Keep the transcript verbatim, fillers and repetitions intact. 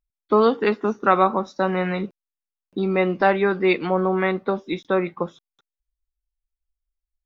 Todos estos trabajos están en el Inventario de Monumentos Históricos.